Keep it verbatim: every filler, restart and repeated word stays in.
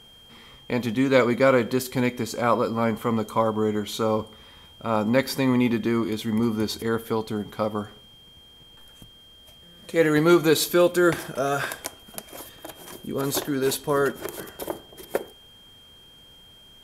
And to do that, we got to disconnect this outlet line from the carburetor. So uh, next thing we need to do is remove this air filter and cover. Okay, to remove this filter, uh, you unscrew this part.